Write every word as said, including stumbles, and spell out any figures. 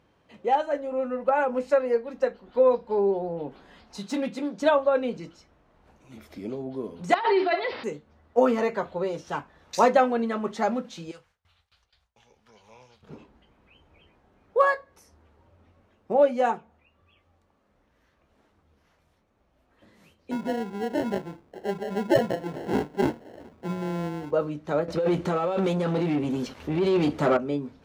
yazanye uruntu rwaramushariye gutya kuboko ikintu kiraho ni igiki nifitiye n'ubwo byarivanye se oya reka kubeshya wajya ngo ni nyamuca yamuciye what oya babita baki babita babamenya muri Bibiliya Bibiliya bita bamenya